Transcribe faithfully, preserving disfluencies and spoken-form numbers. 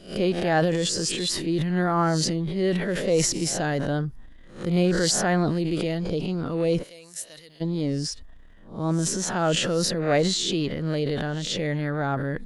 Kate gathered her sister's feet in her arms and hid her face beside them. The neighbors silently began taking away things that had been used, while Missus Howe chose her whitest sheet and laid it on a chair near Robert.